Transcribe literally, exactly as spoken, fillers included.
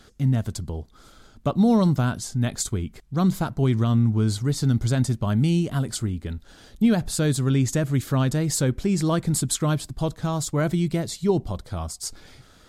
inevitable. But more on that next week. Run Fat Boy Run was written and presented by me, Alex Regan. New episodes are released every Friday, so please like and subscribe to the podcast wherever you get your podcasts.